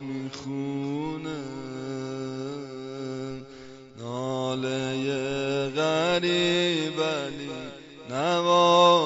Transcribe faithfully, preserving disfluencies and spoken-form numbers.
خونم ناله غریب علی نوا